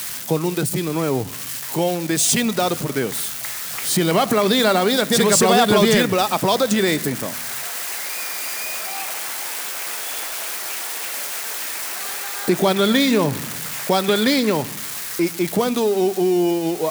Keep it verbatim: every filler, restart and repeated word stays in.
con un destino nuevo. Com um destino dado por Deus. Se ele vai aplaudir a vida, tem que aplaudir, aplaudir bien. Aplauda direito, então. E quando o niño, quando o niño, e, e quando o, o,